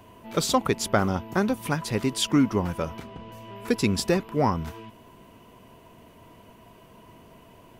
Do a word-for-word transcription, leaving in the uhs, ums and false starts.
a socket spanner and a flat-headed screwdriver. Fitting step one.